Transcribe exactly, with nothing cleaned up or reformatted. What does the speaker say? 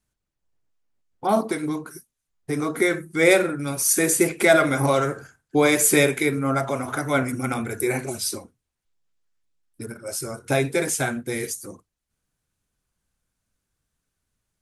Wow, tengo que, tengo que ver, no sé si es que a lo mejor puede ser que no la conozca con el mismo nombre, tienes razón, tienes razón, está interesante esto.